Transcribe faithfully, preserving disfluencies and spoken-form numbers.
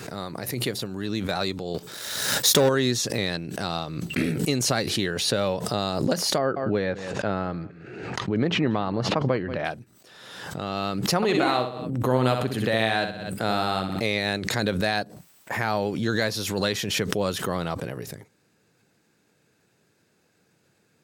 Um, I think you have some really valuable stories and um, insight here. So uh, let's start with, um, we mentioned your mom. Let's talk about your dad. Um, tell me about growing up with your dad um, and kind of that, how your guys' relationship was growing up and everything.